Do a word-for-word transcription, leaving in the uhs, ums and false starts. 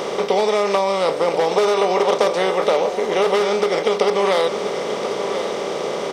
ತೊಗೊಂಡ್ರೆ ನಾವು ಬಾಂಬೆದೆಲ್ಲ ಓಡಿ ಬರ್ತಾ ಅಂತ ಹೇಳಿಬಿಟ್ಟು ಇರಬೇಕು ತೆಗೆದು